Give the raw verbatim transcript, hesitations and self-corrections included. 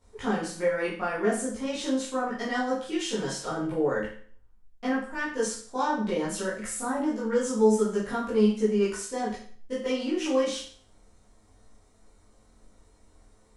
sometimes varied by recitations from an elocutionist on board. And a practiced clog dancer excited the risibles of the company to the extent that they usually